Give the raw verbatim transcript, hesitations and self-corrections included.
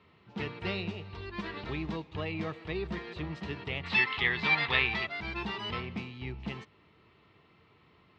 Today, we will play your favorite tunes to dance your cares away. Maybe you can